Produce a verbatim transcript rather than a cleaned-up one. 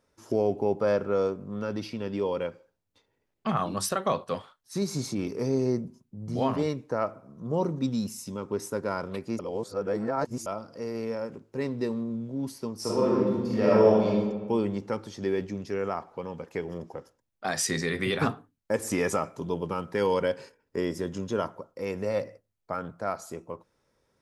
fuoco per una decina di ore. Ah, uno stracotto. Sì, sì, sì, e Buono. diventa morbidissima questa carne che losa dagli atti e eh, prende un gusto, un sapore di tutti gli aromi. Poi ogni tanto ci deve aggiungere l'acqua, no? Perché comunque... Eh sì, si ritira. Eh sì, esatto, dopo tante ore eh, si aggiunge l'acqua ed è fantastico,